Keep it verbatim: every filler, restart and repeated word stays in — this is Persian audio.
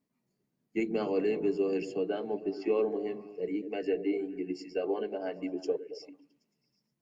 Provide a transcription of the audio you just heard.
یک مقاله به‌ظاهر ساده اما بسیار مهم در یک مجله انگلیسی‌زبان محلی به چاپ رسید.